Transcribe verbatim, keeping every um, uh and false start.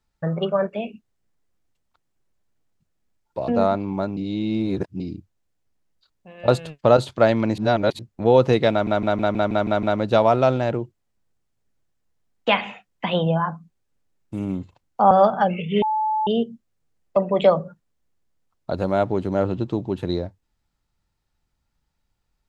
मंत्री कौन थे? हम्म। प्रधानमंत्री नहीं। फर्स्ट हम्म, फर्स्ट प्राइम मिनिस्टर वो थे, क्या नाम नाम नाम नाम नाम नाम नाम नाम है, जवाहरलाल नेहरू। क्या सही जवाब। हम्म। और अभी तुम पूछो। अच्छा मैं पूछूं, मैं सोचू तू पूछ रही है।